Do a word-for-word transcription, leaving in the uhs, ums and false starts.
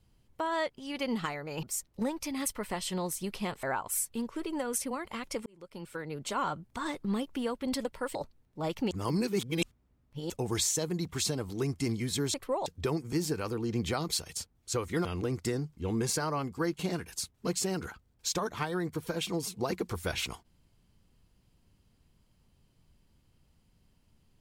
But you didn't hire me. LinkedIn has professionals you can't find else, including those who aren't actively looking for a new job, but might be open to the perfect, like me. Over seventy percent of LinkedIn users don't visit other leading job sites. So if you're not on LinkedIn, you'll miss out on great candidates, like Sandra. Start hiring professionals like a professional.